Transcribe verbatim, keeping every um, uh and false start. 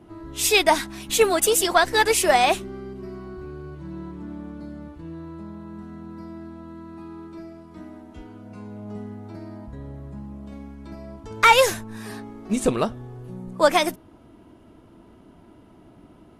是的，是母亲喜欢喝的水。哎呀！你怎么了？我看看。